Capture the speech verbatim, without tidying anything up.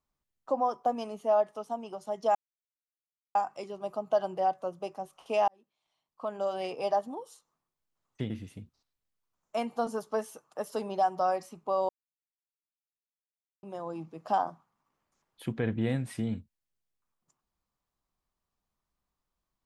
Como también hice hartos amigos allá, ellos me contaron de hartas becas que hay con lo de Erasmus. Sí, sí, sí. Entonces, pues estoy mirando a ver si puedo y me voy becada. Súper bien, sí.